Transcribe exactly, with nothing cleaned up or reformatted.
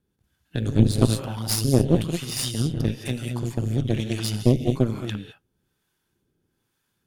La nouvelle se réfère ainsi à d'autres physiciens tels Enrico Fermi de l'université École Royale.